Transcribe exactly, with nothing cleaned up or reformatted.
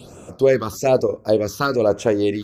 Tu hai passato, hai passato l'acciaieria.